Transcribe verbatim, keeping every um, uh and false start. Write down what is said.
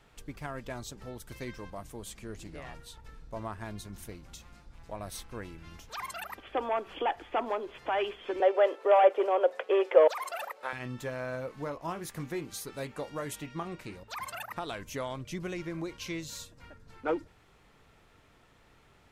to be carried down St Paul's Cathedral by four security guards, yeah. by my hands and feet, while I screamed. Someone slapped someone's face and they went riding on a pig. Or... And, uh, well, I was convinced that they'd got roasted monkey. Hello, John. Do you believe in witches? No.